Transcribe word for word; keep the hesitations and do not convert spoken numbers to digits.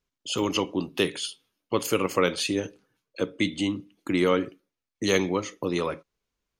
Segons el context, pot fer referència a pidgin, crioll, llengües o dialectes.